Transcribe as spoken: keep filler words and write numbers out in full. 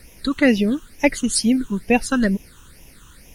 Cette occasion accessible aux personnes à mobilité réduite.